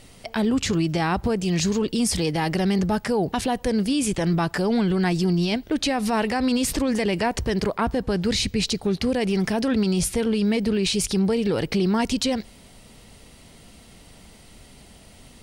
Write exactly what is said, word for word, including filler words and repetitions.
a luciului de apă din jurul insulei de agrement Bacău. Aflat în vizită în Bacău în luna iunie, Lucia Varga, ministrul delegat pentru ape, păduri și piscicultură din cadrul Ministerului Mediului și Schimbărilor Climatice,